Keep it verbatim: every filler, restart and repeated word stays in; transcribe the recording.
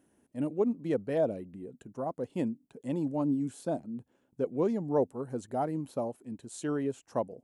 And it wouldn't be a bad idea to drop a hint to anyone you send that William Roper has got himself into serious trouble.